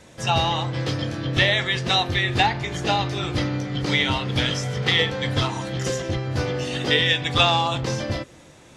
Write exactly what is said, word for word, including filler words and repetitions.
There is nothing that can stop them. We are the best in the clocks. In the clocks.